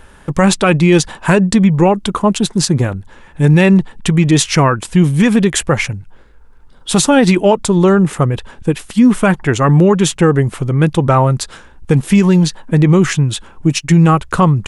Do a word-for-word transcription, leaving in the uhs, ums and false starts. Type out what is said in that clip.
Suppressed ideas had to be brought to consciousness again, and then to be discharged through vivid expression. Society ought to learn from it that few factors are more disturbing for the mental balance than feelings and emotions which do not come